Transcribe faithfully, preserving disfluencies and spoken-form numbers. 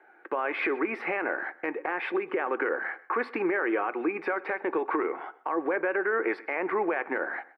By Cherise Hanner and Ashley Gallagher. Christy Marriott leads our technical crew. Our web editor is Andrew Wagner.